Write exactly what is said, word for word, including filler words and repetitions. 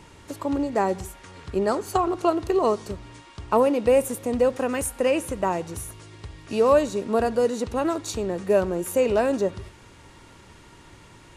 das comunidades, e não só no plano piloto. A U N B se estendeu para mais três cidades. E hoje, moradores de Planaltina, Gama e Ceilândia